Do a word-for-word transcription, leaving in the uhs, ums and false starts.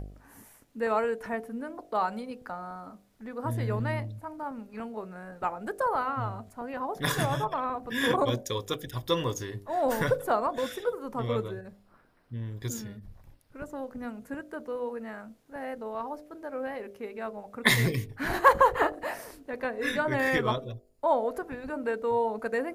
내 말을 잘 듣는 것도 아니니까. 그리고 사실 음. 연애 상담 이런 거는 말 안 듣잖아. 자기가 하고 싶은 대로 하잖아 보통. 맞지. 어차피 답장 너지. 어 그렇지 않아? 너 친구들도 다 어, 그러지. 음 그치. 음. 그래서 그냥 들을 때도 그냥 그래 너가 하고 싶은 대로 해 이렇게 얘기하고 막 그렇게 약간 의견을 막, 어 어차피 의견 내도 그러니까 내